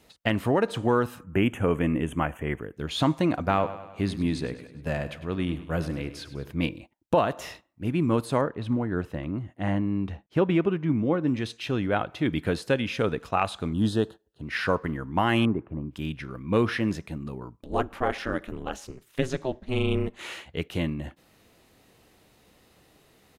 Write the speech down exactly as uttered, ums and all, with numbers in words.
And for what it's worth, Beethoven is my favorite. There's something about his music that really resonates with me. But maybe Mozart is more your thing, and he'll be able to do more than just chill you out too, because studies show that classical music can sharpen your mind, it can engage your emotions, it can lower blood pressure, it can lessen physical pain, it can